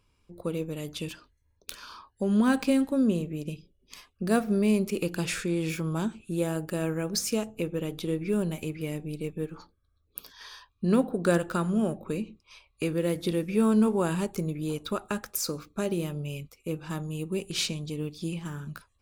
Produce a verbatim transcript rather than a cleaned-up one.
kureebera-giro. Omu mwaka enkumi ibiri, gavumenti ekashwijuma yagarura busya ebiragiro byona ebyabaire biriho. N'okugarukamu okwe, ebiragiro byona obwahati nibyetwa Acts of Parliament ebihamiibwe ishengyero ry'ihanga.